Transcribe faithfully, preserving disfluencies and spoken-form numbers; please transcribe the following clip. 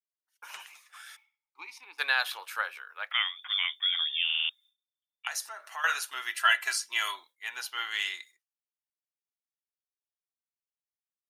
Gleason is a national treasure. That I spent part of this movie trying, because, you know, in this movie,